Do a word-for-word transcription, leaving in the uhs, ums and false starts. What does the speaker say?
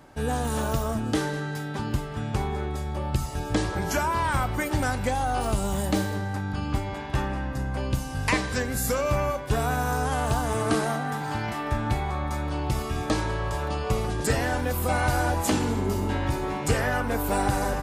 Loud, dropping my guard, acting so proud. Damn if I do, damn if I